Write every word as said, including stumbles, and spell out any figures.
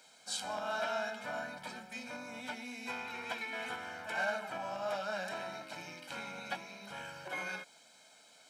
That's why I'd like to be at Waikiki.